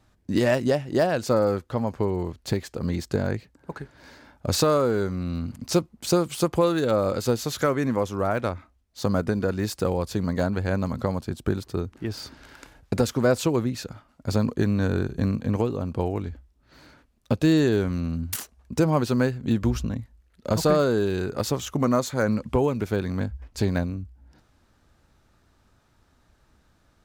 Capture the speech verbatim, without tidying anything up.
Ja, ja, ja, altså kommer på tekst og mest der, ikke? Okay. Og så, øhm, så, så, så prøvede vi at, altså så skrev vi ind i vores writer, som er den der liste over ting, man gerne vil have, når man kommer til et spillested. Yes. At der skulle være to aviser, altså en, en, en, en rød og en borgerlig. Og det, øhm, dem har vi så med i bussen, ikke? Og, okay. så, øh, og så skulle man også have en boganbefaling med til hinanden.